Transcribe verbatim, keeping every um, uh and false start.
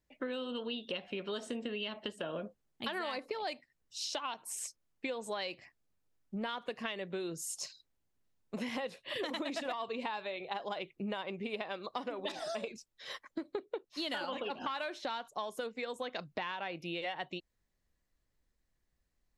through the week if you've listened to the episode. Exactly. I don't know. I feel like shots feels like not the kind of boost that we should all be having at like nine p.m. on a weeknight. You know, like Apatow shots also feels like a bad idea at the